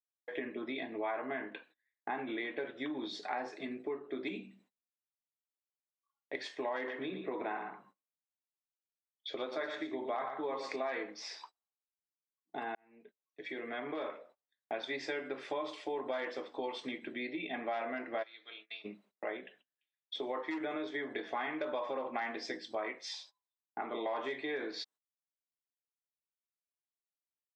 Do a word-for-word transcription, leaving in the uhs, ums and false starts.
into the environment and later use as input to the exploit me program. So let's actually go back to our slides. And if you remember, as we said, the first four bytes, of course, need to be the environment variable name, right? So what we've done is we've defined a buffer of ninety-six bytes, and the logic is